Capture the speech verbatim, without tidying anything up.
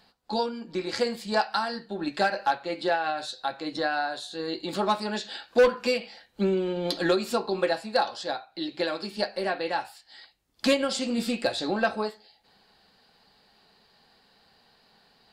con diligencia al publicar aquellas, aquellas eh, informaciones porque mmm, lo hizo con veracidad, o sea, el, que la noticia era veraz. ¿Qué no significa, según la juez,